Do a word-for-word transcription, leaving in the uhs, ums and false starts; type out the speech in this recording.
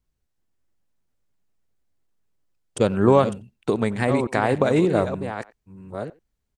Chuẩn luôn, tụi mình hay bị cái bẫy là